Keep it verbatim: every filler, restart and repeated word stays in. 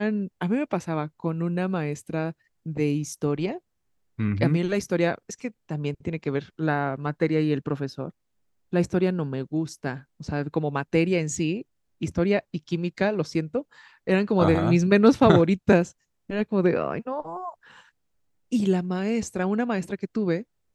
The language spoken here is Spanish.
a mí me pasaba con una maestra de historia, que a Ujú. mí la historia, es que también tiene que ver la materia y el profesor. La historia no me gusta, o sea, como materia en sí, historia y química, lo siento, eran como de Ajá. mis menos favoritas. Era como de, ay, no. Y la maestra, una maestra que tuve,